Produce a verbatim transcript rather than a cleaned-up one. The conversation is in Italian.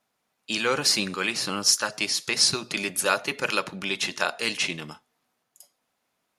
I loro singoli sono stati spesso utilizzati per la pubblicità e il cinema.